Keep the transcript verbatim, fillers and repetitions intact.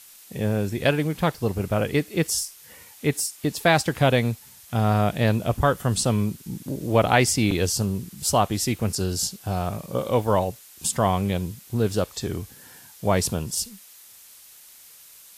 Uh, the editing, we've talked a little bit about it. it it's it's it's faster cutting, uh, and apart from some what I see as some sloppy sequences, uh, overall strong and lives up to Weissman's.